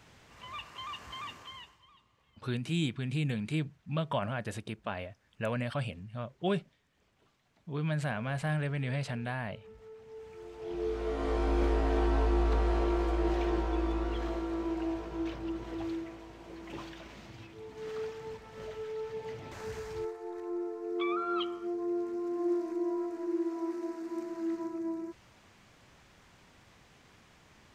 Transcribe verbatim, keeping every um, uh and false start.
พื้นที่พื้นที่หนึ่งที่เมื่อก่อนเขาอาจจะสกิปไปอ่ะแล้ววันนี้เขาเห็นเขาอุ้ยอุ้ยมันสามารถสร้างเรเวนิวให้ฉันได้